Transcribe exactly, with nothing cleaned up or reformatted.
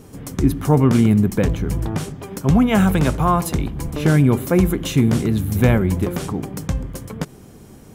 is probably in the bedroom. And when you're having a party, sharing your favourite tune is very difficult.